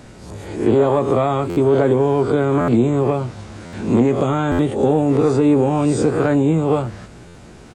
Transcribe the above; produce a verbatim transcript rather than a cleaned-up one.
Я во прах его далекая могила, мне память образа его не сохранила.